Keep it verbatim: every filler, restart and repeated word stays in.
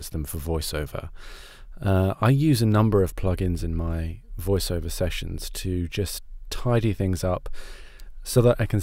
them for VoiceOver. Uh, I use a number of plugins in my VoiceOver sessions to just tidy things up so that I can